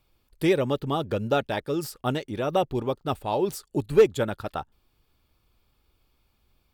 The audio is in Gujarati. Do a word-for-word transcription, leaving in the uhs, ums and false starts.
તે રમતમાં ગંદા ટેકલ્સ અને ઇરાદાપૂર્વકના ફાઉલ્સ ઉદ્વેગજનક હતા.